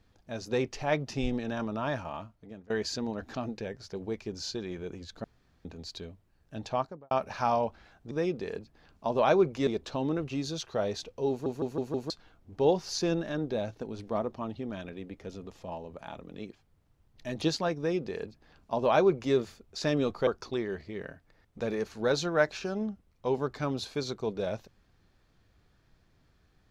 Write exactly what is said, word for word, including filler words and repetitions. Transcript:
as they tag team in Ammonihah, again, very similar context, a wicked city that he's crying repentance to, and talk about how they did, although I would give the atonement of Jesus Christ over, over, over, over both sin and death that was brought upon humanity because of the fall of Adam and Eve. And just like they did, although I would give Samuel clear here, that if resurrection overcomes physical death,